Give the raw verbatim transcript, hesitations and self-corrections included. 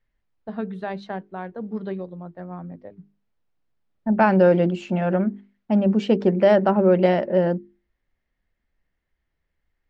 Daha güzel şartlarda burada yoluma devam ederim. Ben de öyle düşünüyorum. Hani bu şekilde daha böyle